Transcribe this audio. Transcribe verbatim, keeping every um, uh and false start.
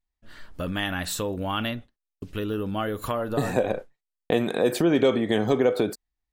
But man, I so wanted to play a little Mario Kart, dog. And it's really dope. You can hook it up to